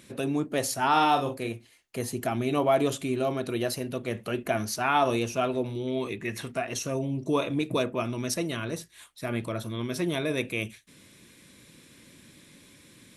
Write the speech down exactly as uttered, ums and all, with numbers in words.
estoy muy pesado, que, que si camino varios kilómetros ya siento que estoy cansado y eso es algo muy, que eso, está- eso es un, cue- mi cuerpo dándome señales, o sea, mi corazón dándome señales de que